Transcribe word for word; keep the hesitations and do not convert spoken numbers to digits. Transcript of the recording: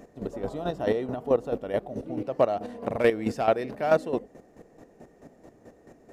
investigaciones, ahí hay una fuerza de tarea conjunta para revisar el caso.